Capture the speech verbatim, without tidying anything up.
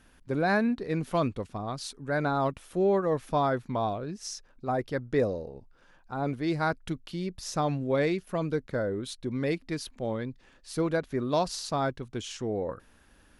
The land in front of us ran out four or five miles like a bill, and we had to keep some way from the coast to make this point so that we lost sight of the shore.